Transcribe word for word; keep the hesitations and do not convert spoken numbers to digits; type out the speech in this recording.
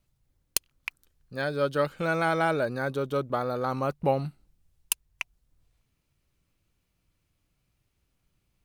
Nyadzɔdzɔxlẽla la le nyadzɔdzɔgbalẽ la me kpɔm.